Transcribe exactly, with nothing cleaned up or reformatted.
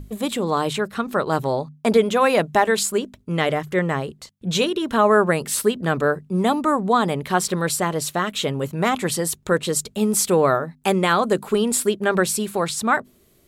Visualize your comfort level and enjoy a better sleep night after night. J D Power ranks Sleep Number number one in customer satisfaction with mattresses purchased in-store. And now the Queen Sleep Number C four Smart